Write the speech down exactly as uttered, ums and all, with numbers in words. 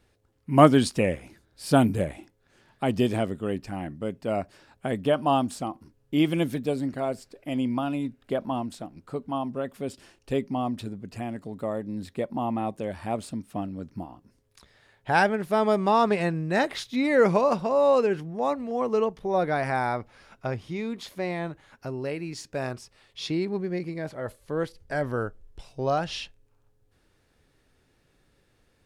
Mother's Day, Sunday. I did have a great time, but uh, I get mom something. Even if it doesn't cost any money, get mom something. Cook mom breakfast, take mom to the botanical gardens, get mom out there, have some fun with mom. Having fun with mommy. And next year, ho ho, there's one more little plug I have. A huge fan of Lady Spence. She will be making us our first ever plush